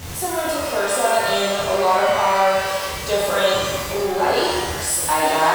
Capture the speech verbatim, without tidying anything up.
Similar to Cursa in a lot of our different likes, I guess.